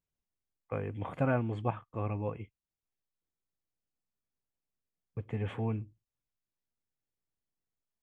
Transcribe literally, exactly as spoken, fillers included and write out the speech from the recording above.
طيب، مخترع المصباح الكهربائي والتليفون؟